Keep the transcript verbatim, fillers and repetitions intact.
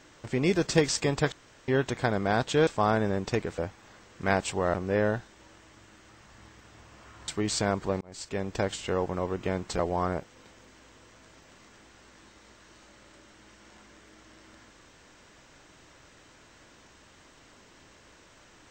If you need to take skin texture here to kind of match it, fine, and then take it to match where I'm there. Just resampling my skin texture over and over again till I want it.